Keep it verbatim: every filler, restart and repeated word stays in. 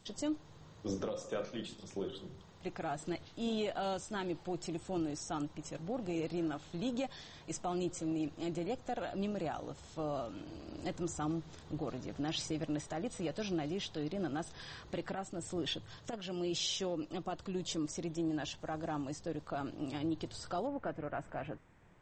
Здравствуйте, отлично слышно. Прекрасно. И э, с нами по телефону из Санкт-Петербурга Ирина Флиге, исполнительный директор мемориала в э, этом самом городе, в нашей северной столице. Я тоже надеюсь, что Ирина нас прекрасно слышит. Также мы еще подключим в середине нашей программы историка Никиту Соколова, который расскажет